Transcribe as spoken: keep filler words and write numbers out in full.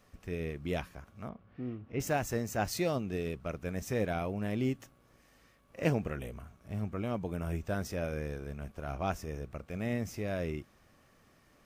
este, viaja, ¿no? Mm. Esa sensación de pertenecer a una élite es un problema. Es un problema porque nos distancia de, de nuestras bases de pertenencia y